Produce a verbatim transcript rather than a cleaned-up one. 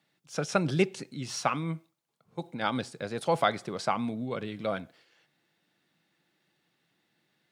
Så sådan lidt i samme hug nærmest. Altså jeg tror faktisk, det var samme uge, og det er ikke løgn.